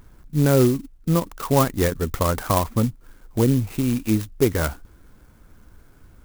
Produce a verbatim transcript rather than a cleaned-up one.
"No, not quite yet," replied Halfman. "When he is bigger."